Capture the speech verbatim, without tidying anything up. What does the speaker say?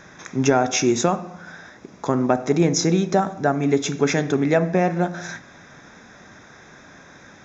già acceso, con batteria inserita da millecinquecento milliampere